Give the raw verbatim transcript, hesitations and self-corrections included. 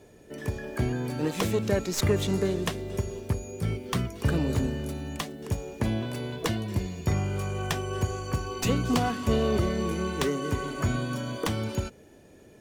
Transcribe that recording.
And if you fit that description, baby, come with me. Take my hand.